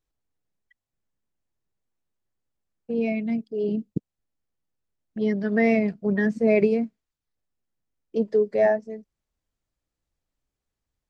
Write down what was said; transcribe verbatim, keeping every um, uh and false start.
Bien, aquí viéndome una serie. ¿Y tú qué haces?